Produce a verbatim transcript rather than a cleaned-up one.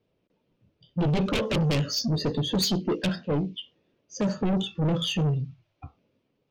Les deux camps adverses de cette société archaïque s'affrontent pour leur survie.